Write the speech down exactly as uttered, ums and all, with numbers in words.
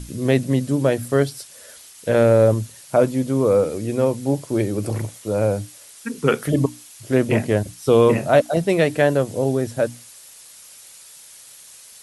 made me do my first. Um, how do you do? Uh, you know, book with uh, flipbook. Flipbook, flipbook yeah. yeah. So yeah. I, I think I kind of always had